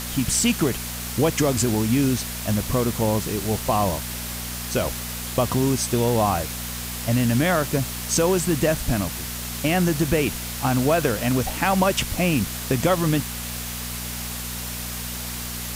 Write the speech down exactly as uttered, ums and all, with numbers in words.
keep secret what drugs it will use and the protocols it will follow. So, Buckaloo is still alive. And in America, so is the death penalty and the debate on whether and with how much pain the government